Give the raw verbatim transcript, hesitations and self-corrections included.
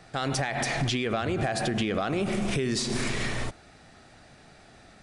contact Giovanni, Pastor Giovanni. His